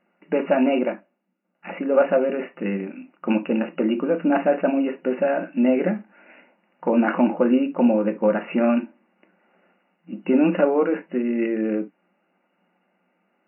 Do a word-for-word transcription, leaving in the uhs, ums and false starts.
espesa negra. Así lo vas a ver este como que en las películas, una salsa muy espesa negra con ajonjolí como decoración. Y tiene un sabor este